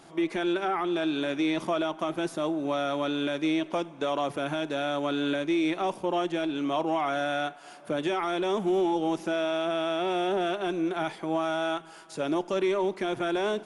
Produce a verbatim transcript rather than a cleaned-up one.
ربك الأعلى الذي خلق فسوى والذي قدر فهدى والذي أخرج المرعى فجعله غثاء أحوى سنقرئك فلا